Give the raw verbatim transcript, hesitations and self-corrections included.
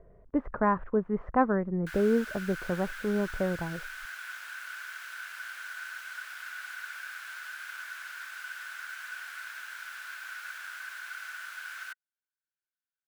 This craft was discovered in the days of the terrestrial paradise.